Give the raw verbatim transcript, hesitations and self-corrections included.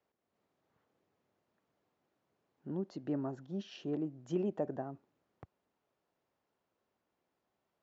ну тебе мозги щели дели тогда